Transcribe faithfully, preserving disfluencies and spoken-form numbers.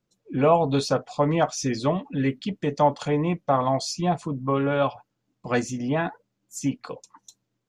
Lors de sa première saison, l'équipe est entraînée par l'ancien footballeur brésilien Zico.